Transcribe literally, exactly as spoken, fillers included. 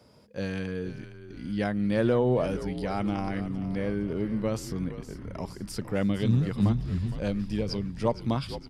äh, Young Nello, also Jana Nell irgendwas, so eine, auch Instagrammerin, wie auch immer, ähm, die da so einen Job macht